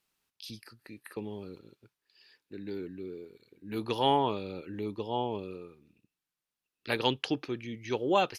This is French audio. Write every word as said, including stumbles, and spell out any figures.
qui, qui- comment, euh, le, le, le grand, euh, le grand, euh, la grande troupe du, du roi, parce